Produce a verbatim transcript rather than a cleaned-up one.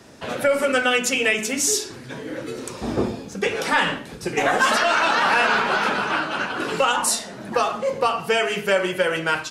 Film from the nineteen eighties. It's a bit camp, to be honest. um, but, but, but very, very, very matchy.